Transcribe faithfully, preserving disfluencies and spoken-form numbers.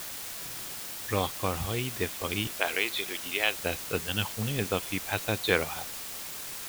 راهکارهای دفاعی برای جلوگیری از دست دادن خون اضافی پس از جراحت